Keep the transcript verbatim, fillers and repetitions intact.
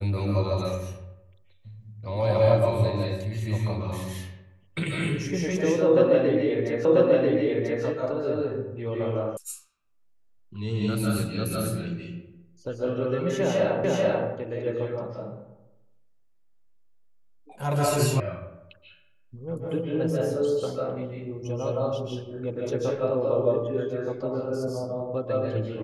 Bundalar. Ama yapay fazla hiçbir şey kalmamış. Düşün işte o da dedi gelecek, o da dedi gelecek hafta diyorlar. Ne nasıl nasıl dedi? Serdar demiş ya gelecek hafta. Kardeşim. Bilmiyorum, dün mesela sanki bir ucunu atmıştı. Gelecek hafta olabilir. Gelecek hafta da sınav denk geliyor.